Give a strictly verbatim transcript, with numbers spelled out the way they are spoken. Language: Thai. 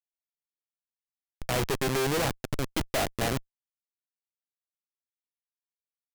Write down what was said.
เราจะไปรู้ว่าคิดแบบนั้น